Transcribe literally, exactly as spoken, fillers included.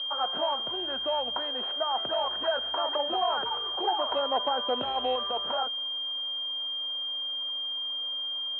Viele Sorgen, wenig Schlaf, doch jetzt Number One. Komisch, wenn auf heißer Name unter Platz.